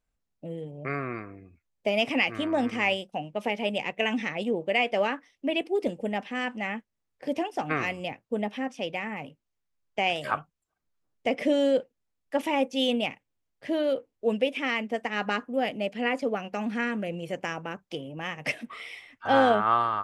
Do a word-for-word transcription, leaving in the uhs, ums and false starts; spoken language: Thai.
เออือมแต่ในขณะอืที่เมืองไทยขมองกาแฟไทยเนี่ยอาจกำลังหาอยู่ก็ได้แต่ว่าไม่ได้พูดถึงคุณภาพนะคือทั้งสองอืมอันเนี่ยคุณภาพใช้ได้แต่ครับแต่คือกาแฟจีนเนี่ยคืออุ่นไปทานสตาร์บัคด้วยในพระราชวังต้องห้ามเลยมีสตาร์บัคเก๋มาก เอออ่า